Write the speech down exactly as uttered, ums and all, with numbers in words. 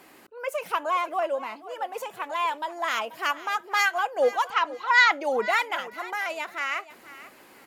ไม่ใช่ครั้งแรกด้วยรู้ไหมนี่มันไม่ใช่ครั้งแรกมันหลายครั้งมากๆแล้วหนูก็ทำพลาดอยู่ด้านหนาทำไมอะคะ